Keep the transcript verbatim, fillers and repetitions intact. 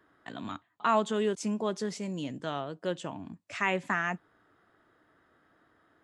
来了嘛，澳洲又经过这些年的各种开发，